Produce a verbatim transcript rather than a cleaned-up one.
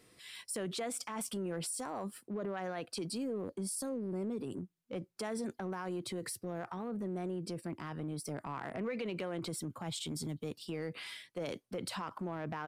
So just asking yourself, what do I like to do, is so limiting. It doesn't allow you to explore all of the many different avenues there are. And we're going to go into some questions in a bit here that, that talk more about